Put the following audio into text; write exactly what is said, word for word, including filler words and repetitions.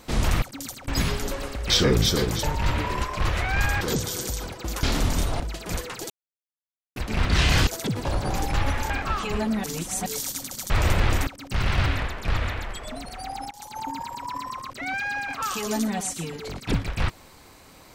Change, change. Human release. Human rescued.